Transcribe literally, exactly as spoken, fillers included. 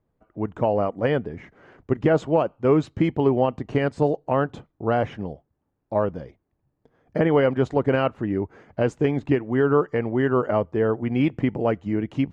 would call outlandish. But guess what? Those people who want to cancel aren't rational, are they? Anyway, I'm just looking out for you. As things get weirder and weirder out there, we need people like you to keep